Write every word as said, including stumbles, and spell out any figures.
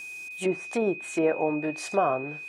Justitieombudsman.